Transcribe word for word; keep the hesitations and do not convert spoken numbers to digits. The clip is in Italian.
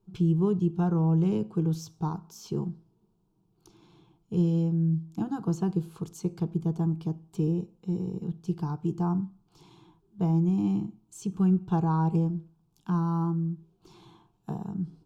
riempivo di parole quello spazio. E, è una cosa che forse è capitata anche a te eh, o ti capita. Bene, si può imparare a, a